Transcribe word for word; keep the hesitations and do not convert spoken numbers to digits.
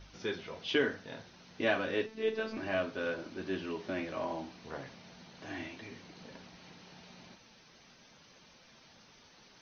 It's digital. Sure. Yeah. Yeah, but it, it doesn't have the, the digital thing at all. Right. Dang, dude.